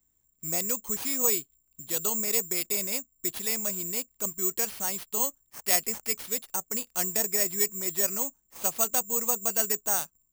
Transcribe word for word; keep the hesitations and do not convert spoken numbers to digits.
ਮੈਨੂੰ ਖੁਸ਼ੀ ਹੋਈ ਜਦੋਂ ਮੇਰੇ ਬੇਟੇ ਨੇ ਪਿਛਲੇ ਮਹੀਨੇ ਕੰਪਿਊਟਰ ਸਾਇੰਸ ਤੋਂ ਸਟੈਟਿਸਟਿਕਸ ਵਿੱਚ ਆਪਣੀ ਅੰਡਰਗ੍ਰੈਜੁਏਟ ਮੇਜਰ ਨੂੰ ਸਫ਼ਲਤਾਪੂਰਵਕ ਬਦਲ ਦਿੱਤਾ।